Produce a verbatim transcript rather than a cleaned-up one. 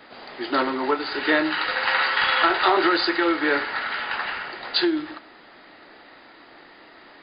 who's no longer with us again, and Andrei Segovia, two